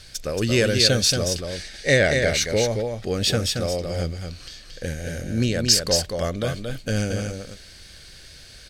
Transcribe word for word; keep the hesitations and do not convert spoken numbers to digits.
och ger en känsla av ägarskap och en känsla av medskapande.